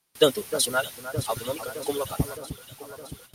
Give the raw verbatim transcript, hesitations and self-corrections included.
tanto nacional, autonómica como local.